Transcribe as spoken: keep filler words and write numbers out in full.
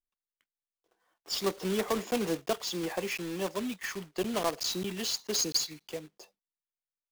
Tessneḍ-ten yiḥulfan d ddeqs n yiḥricen-nniḍen i icudden ɣer tesnilest tasenselkamt.